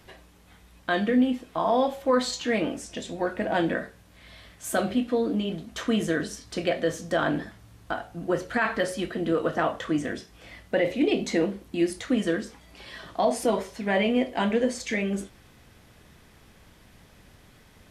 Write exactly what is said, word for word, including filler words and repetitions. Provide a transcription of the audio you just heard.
underneath all four strings, just work it under. Some people need tweezers to get this done. Uh, with practice, you can do it without tweezers. But if you need to, use tweezers. Also, threading it under the strings